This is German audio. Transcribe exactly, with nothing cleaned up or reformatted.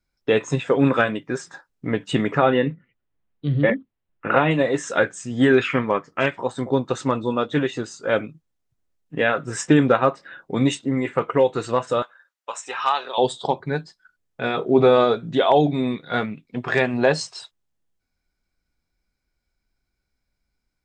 der jetzt nicht verunreinigt ist mit Chemikalien, der Mhm. reiner ist als jedes Schwimmbad. Einfach aus dem Grund, dass man so ein natürliches ähm, ja, System da hat und nicht irgendwie verklortes Wasser, was die Haare austrocknet äh, oder die Augen ähm, brennen lässt.